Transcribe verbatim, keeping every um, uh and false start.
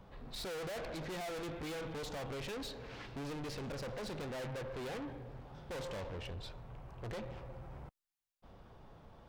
so that if you have any pre and post operations using these interceptors, you can write that pre and post operations. Okay.